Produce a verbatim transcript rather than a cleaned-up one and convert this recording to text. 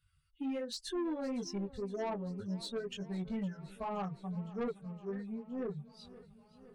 He is too lazy to waddle in search of a dinner far from the river where he lives.